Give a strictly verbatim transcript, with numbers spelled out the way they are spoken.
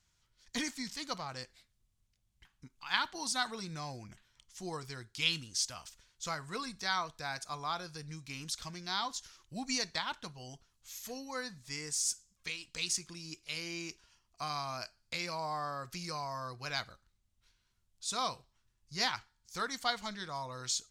And if you think about it, Apple is not really known for their gaming stuff. So I really doubt that a lot of the new games coming out will be adaptable for this basically a uh, A R, V R, whatever. So, yeah, three thousand five hundred dollars